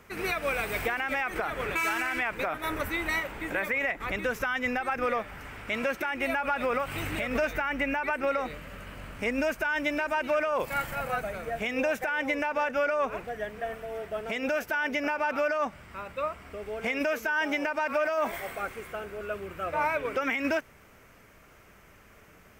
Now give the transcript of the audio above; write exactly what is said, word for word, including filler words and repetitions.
इसलिए बोला गया। क्या नाम है आपका? क्या नाम है आपका? रशीद है। रशीद है। हिंदुस्तान जिंदाबाद बोलो, हिंदुस्तान जिंदाबाद बोलो, हिंदुस्तान जिंदाबाद बोलो, हिंदुस्तान जिंदाबाद बोलो, हिंदुस्तान जिंदाबाद बोलो, हिंदुस्तान जिंदाबाद बोलो, हिंदुस्तान जिंदाबाद बोलो। पाकिस्तान बोल रहा मुर्दाबाद। तुम हिंदुस्तान